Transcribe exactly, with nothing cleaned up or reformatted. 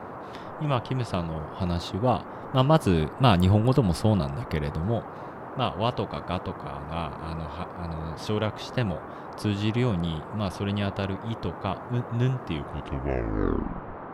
今キムさんの話は、まあ、まず、まあ、日本語でもそうなんだけれども、まあ、和とかがとかがあのはあの省略しても通じるように、まあ、それにあたるいとかうぬんっていう言葉を